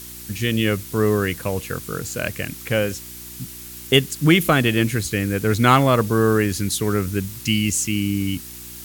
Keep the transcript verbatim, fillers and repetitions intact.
Virginia brewery culture for a second, because it's we find it interesting that there's not a lot of breweries in sort of the D C